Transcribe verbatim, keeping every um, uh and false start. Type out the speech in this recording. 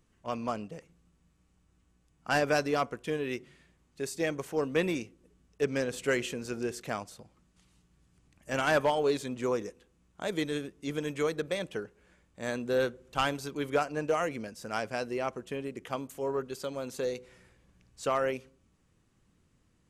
on Monday. I have had the opportunity to stand before many administrations of this council, and I have always enjoyed it. I've even enjoyed the banter and the times that we've gotten into arguments, and I've had the opportunity to come forward to someone and say, sorry,